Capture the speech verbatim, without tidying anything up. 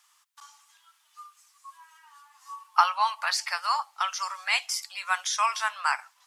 Al bon pescador, els ormeigs li van sols en mar.